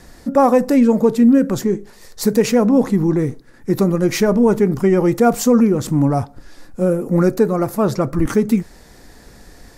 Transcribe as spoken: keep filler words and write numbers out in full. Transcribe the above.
Pas arrêté, ils ont continué parce que c'était Cherbourg qui voulait, étant donné que Cherbourg était une priorité absolue à ce moment-là. Euh, on était dans la phase la plus critique.